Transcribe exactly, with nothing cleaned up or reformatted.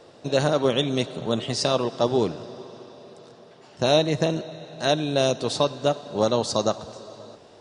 ذهاب علمك وانحسار القبول. ثالثا ألا تصدق ولو صدقت.